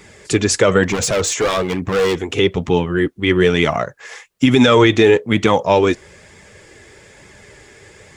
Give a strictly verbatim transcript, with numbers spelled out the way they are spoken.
to discover just how strong and brave and capable re- we really are, even though we didn't, we don't always